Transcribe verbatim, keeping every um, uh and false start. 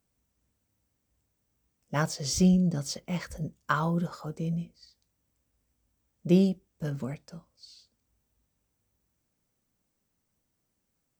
Laat ze zien dat ze echt een oude godin is. Diepe wortels.